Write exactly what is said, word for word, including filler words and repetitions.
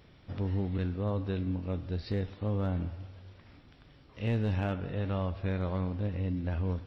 بالواد المقدس قولا اذهب الى فرعون انه